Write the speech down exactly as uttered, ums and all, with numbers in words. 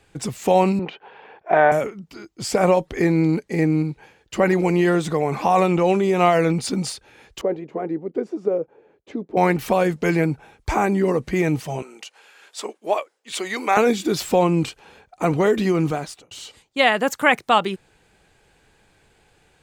It's a fund uh, set up in in twenty-one years ago in Holland, only in Ireland since twenty twenty. But this is a two point five billion pan-European fund. So what? So you manage this fund, and where do you invest it? Yeah, that's correct, Bobby.